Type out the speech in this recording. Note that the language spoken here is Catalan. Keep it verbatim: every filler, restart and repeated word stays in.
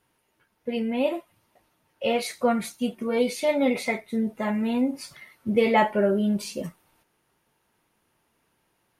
Primer es constitueixen els ajuntaments de la província.